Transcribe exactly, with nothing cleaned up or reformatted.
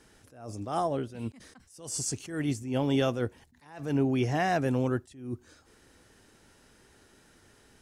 thousand dollars, and Social Security is the only other avenue we have in order to